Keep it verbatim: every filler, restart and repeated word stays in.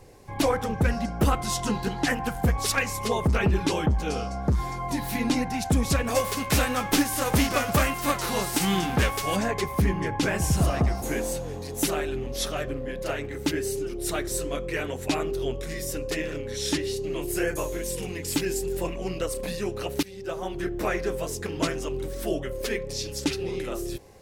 Deutung, wenn die Party stimmt, im Endeffekt scheißt du auf deine Leute. Definier dich durch einen Haufen kleiner Pisser wie beim Weinverkosten. Hm, der vorher gefiel mir besser. Sei gewiss, die Zeilen umschreiben mir dein Gewissen. Du zeigst immer gern auf andere und liest in deren Geschichten. Und selber willst du nix wissen von Undas Biografie. Da haben wir beide was gemeinsam, du Vogel, fick dich ins Knie.